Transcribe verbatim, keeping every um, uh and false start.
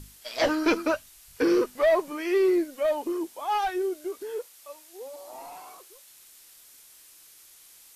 Bro, please, bro. Why are you doing?